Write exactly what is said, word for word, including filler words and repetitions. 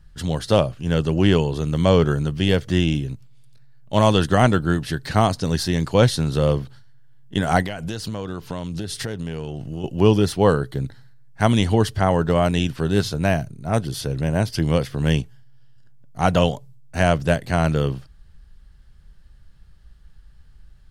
there's more stuff. You know, the wheels and the motor and the V F D. And on all those grinder groups, you're constantly seeing questions of, you know, I got this motor from this treadmill. W- will this work? And how many horsepower do I need for this and that? And I just said, man, that's too much for me. I don't have that kind of